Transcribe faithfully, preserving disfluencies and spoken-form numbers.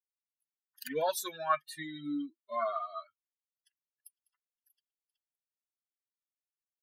You also want to uh,